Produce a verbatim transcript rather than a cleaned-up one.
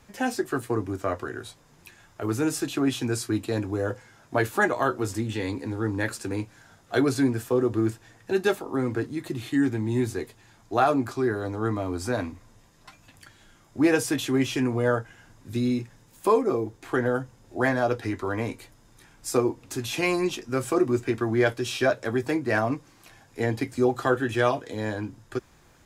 Fantastic for photo booth operators. I was in a situation this weekend where my friend Art was DJing in the room next to me. I was doing the photo booth in a different room, but you could hear the music loud and clear in the room I was in. We had a situation where the photo printer ran out of paper and ink. So to change the photo booth paper, we have to shut everything down and take the old cartridge out and put